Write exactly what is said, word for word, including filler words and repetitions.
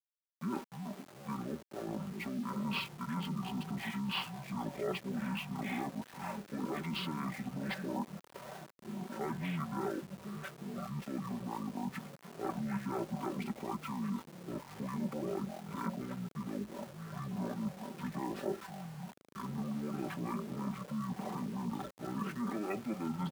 Yeah, you know, um, so it is, it is in existence, it is, you know, possible, it is, you know, whatever. But I just say, for the most part, I really doubt, well, you thought you were marrying a virgin. I really doubt that that was the criteria uh, for your bride, and when, you know, you wanted to verify. And no one else, right? Well, if you do, you're kind of weird. But, you know, I'm talking about this